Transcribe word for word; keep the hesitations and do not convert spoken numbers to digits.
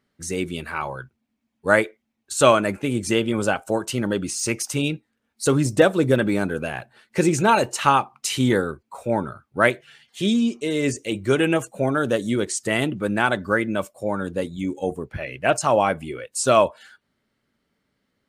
Xavier Howard, right? So, and I think Xavier was at fourteen or maybe sixteen. So he's definitely going to be under that because he's not a top tier corner, right? He is a good enough corner that you extend, but not a great enough corner that you overpay. That's how I view it. So